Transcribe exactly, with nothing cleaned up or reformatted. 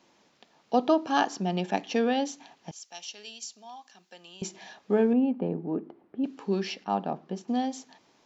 Auto parts manufacturers, especially small companies, worry they would be pushed out of business